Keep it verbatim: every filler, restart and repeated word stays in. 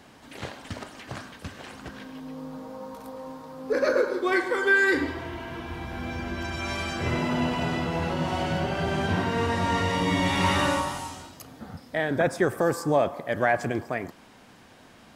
Wait for me! And that's your first look at Ratchet and Clank.